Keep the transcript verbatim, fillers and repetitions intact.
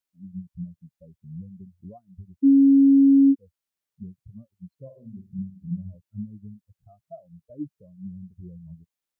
Using the promotion space in London, right into the was promoted in Scotland, was promoted in Wales, and they won a cartel based on the N W A model.